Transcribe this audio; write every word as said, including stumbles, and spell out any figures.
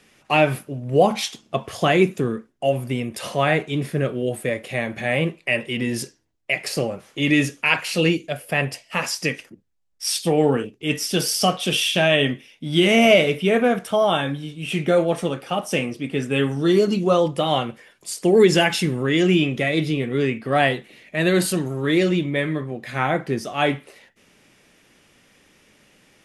I've watched a playthrough of the entire Infinite Warfare campaign, and it is excellent. It is actually a fantastic story. It's just such a shame. Yeah, if you ever have time, you, you should go watch all the cutscenes because they're really well done. The story is actually really engaging and really great, and there are some really memorable characters. I